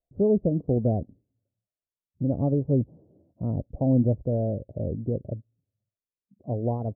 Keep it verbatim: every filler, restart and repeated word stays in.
really thankful that, you know, obviously uh, Paul and Jessica uh, get a, a lot of